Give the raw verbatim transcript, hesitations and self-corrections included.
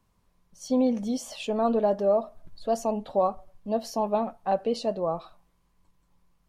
six mille dix chemin de la Dore, soixante-trois, neuf cent vingt à Peschadoires